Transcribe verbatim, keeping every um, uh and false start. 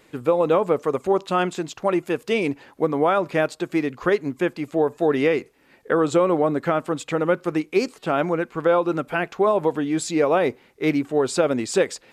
to Villanova for the fourth time since twenty fifteen when the Wildcats defeated Creighton fifty-four forty-eight. Arizona won the conference tournament for the eighth time when it prevailed in the Pac twelve over U C L A eighty-four seventy-six.